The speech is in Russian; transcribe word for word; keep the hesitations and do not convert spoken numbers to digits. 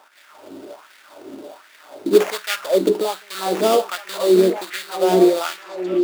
если как, это просто нажал, который я тебе говорила.